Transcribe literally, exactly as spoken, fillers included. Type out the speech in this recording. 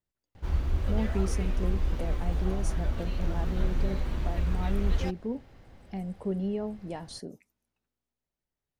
More recently, their ideas have been elaborated by Maru Jibu and Kunio Yasu.